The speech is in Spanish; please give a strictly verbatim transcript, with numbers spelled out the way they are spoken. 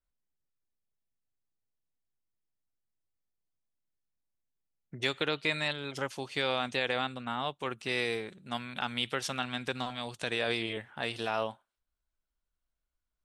Yo creo que en el refugio antiaéreo abandonado porque no, a mí personalmente no me gustaría vivir aislado.